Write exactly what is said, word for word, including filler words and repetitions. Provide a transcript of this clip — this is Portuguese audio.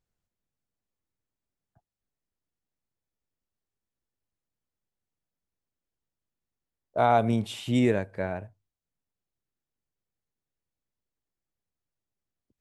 Ah, mentira, cara.